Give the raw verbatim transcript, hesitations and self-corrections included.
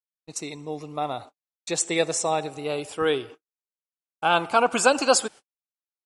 in Malvern Manor, just the other side of the A three, and kind of presented us with